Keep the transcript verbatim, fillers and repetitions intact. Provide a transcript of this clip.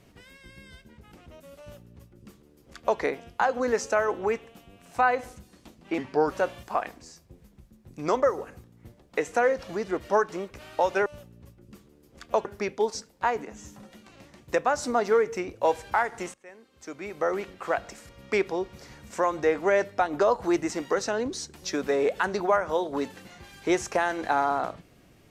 Okay, I will start with five important points. Number one, start with reporting other people's ideas. The vast majority of artists tend to be very creative people, from the great Van Gogh with his impressionism to the Andy Warhol with his can uh,